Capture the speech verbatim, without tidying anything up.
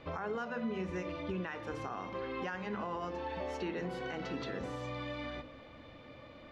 Our love of music unites us all, young and old, students and teachers.